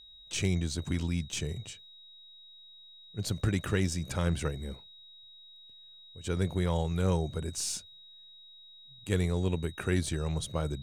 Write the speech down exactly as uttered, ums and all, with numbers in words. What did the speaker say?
changes if we lead change. We're in some pretty crazy times right now, which I think we all know, but it's getting a little bit crazier almost by the